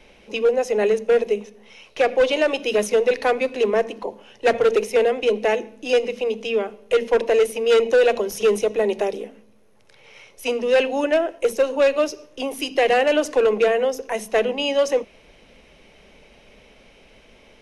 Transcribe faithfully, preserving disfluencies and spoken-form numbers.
Objetivos nacionales verdes, que apoyen la mitigación del cambio climático, la protección ambiental y, en definitiva, el fortalecimiento de la conciencia planetaria. Sin duda alguna, estos Juegos incitarán a los colombianos a estar unidos en